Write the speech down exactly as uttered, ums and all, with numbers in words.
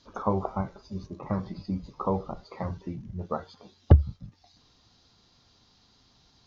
Colfax is the county seat of Colfax County, Nebraska.